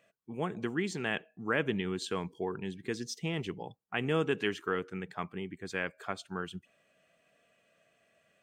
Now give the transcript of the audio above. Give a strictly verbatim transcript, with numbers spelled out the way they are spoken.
one, the reason that revenue is so important is because it's tangible. I know that there's growth in the company because I have customers and